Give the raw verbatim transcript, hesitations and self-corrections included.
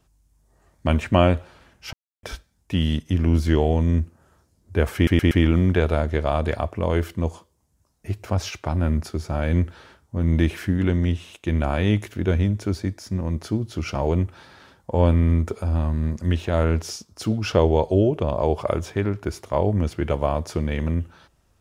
Manchmal scheint die Illusion, der Film, der da gerade abläuft, noch etwas spannend zu sein und ich fühle mich geneigt, wieder hinzusitzen und zuzuschauen und ähm, mich als Zuschauer oder auch als Held des Traumes wieder wahrzunehmen.